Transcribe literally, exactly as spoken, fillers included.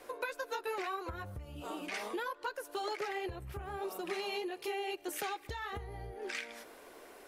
Brush the fuck around my feet. Uh-huh. No pockets full of grain of crumbs, the winner cake, the soft